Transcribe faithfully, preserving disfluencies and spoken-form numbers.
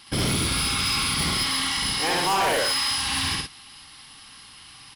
And higher.